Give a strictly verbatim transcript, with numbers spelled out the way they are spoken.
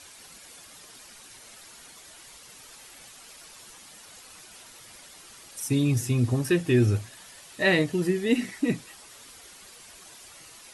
Sim, sim, com certeza. É, inclusive